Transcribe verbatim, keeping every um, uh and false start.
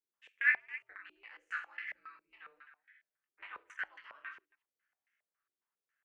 distracting for me as someone who, you know, I don't settle down